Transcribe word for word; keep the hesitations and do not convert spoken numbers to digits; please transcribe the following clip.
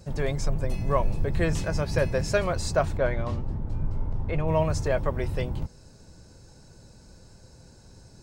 doing something wrong, because as I've said, there's so much stuff going on. In all honesty, I probably think